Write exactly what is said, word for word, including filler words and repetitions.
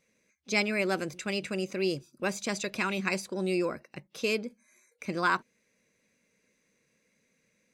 January eleventh, twenty twenty-three, Westchester County High School, New York. A kid collapsed